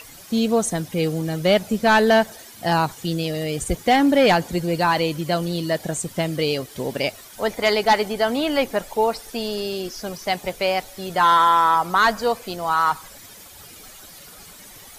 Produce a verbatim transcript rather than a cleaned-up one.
sempre un vertical a fine settembre e altre due gare di downhill tra settembre e ottobre. Oltre alle gare di downhill i percorsi sono sempre aperti da maggio fino a